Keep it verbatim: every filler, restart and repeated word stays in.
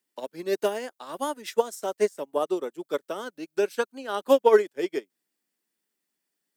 અભિનેતાએ આવા વિશ્વાસ સાથે સંવાદો રજૂ કરતાં દિગ્દર્શકની આંખો પહોળી થઈ ગઈ.